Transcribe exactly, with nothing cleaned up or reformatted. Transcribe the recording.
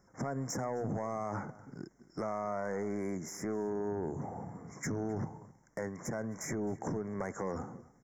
范超花来修chu and Chan Chu Kun Michael